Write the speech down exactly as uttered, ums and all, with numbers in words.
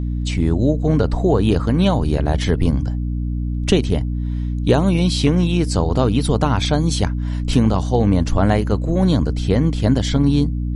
取蜈蚣的唾液和尿液来治病的。这天，杨云行医走到一座大山下，听到后面传来一个姑娘的甜甜的声音，